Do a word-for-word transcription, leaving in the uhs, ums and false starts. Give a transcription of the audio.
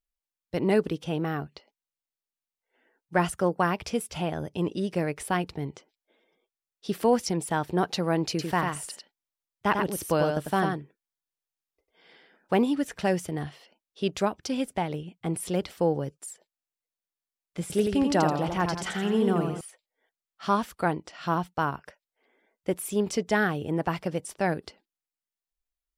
But nobody came out. Rascal wagged his tail in eager excitement. He forced himself not to run too, too fast. fast. That, that would, would spoil, spoil the fun. fun. When he was close enough, he dropped to his belly and slid forwards. The sleeping, sleeping dog, dog let out a tiny noise, half grunt, half bark, that seemed to die in the back of its throat.